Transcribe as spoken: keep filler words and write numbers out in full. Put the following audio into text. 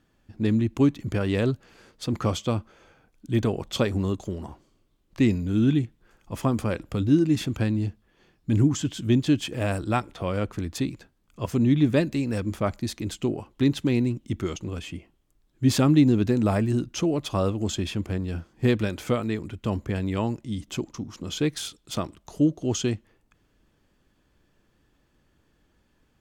nemlig Brut Imperial, som koster lidt over tre hundrede kroner. Det er en nydelig og frem for alt pålidelig champagne, men husets vintage er langt højere kvalitet, og for nylig vandt en af dem faktisk en stor blindsmagning i Børsen-regi. Vi sammenlignede ved den lejlighed toogtredive rosé-champagner, heriblandt førnævnte Dom Pérignon i to tusind og seks, samt Krug Rosé,